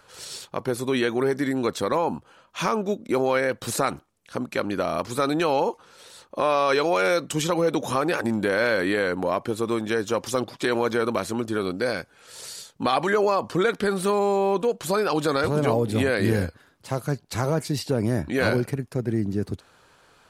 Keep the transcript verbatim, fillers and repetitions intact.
앞에서도 예고를 해드린 것처럼 한국 영어의 부산 함께합니다. 부산은요, 어, 영어의 도시라고 해도 과언이 아닌데, 예, 뭐 앞에서도 이제 저 부산국제영화제에도 말씀을 드렸는데, 마블 영화 블랙팬서도 부산이 나오잖아요, 그죠? 나오죠. 예, 예. 예. 자가, 자가치 시장에 예. 마블 캐릭터들이 이제 도,